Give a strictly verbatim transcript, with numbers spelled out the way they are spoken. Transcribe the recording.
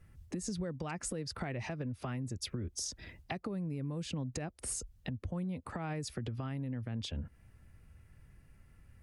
This is where Black Slave's Cry to Heaven finds its roots, echoing the emotional depths and poignant cries for divine intervention.